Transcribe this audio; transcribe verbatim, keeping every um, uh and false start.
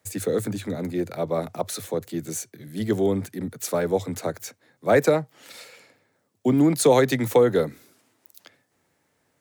was die Veröffentlichung angeht, aber ab sofort geht es wie gewohnt im Zwei-Wochen-Takt weiter. Und nun zur heutigen Folge.